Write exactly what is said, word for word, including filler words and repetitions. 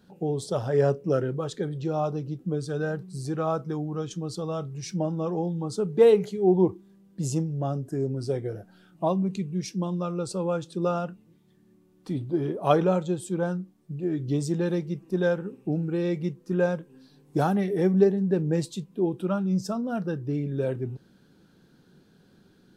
olsa hayatları, başka bir cihada gitmeseler, ziraatle uğraşmasalar, düşmanlar olmasa belki olur bizim mantığımıza göre. Halbuki düşmanlarla savaştılar, aylarca süren gezilere gittiler, umreye gittiler. Yani evlerinde, mescitte oturan insanlar da değillerdi.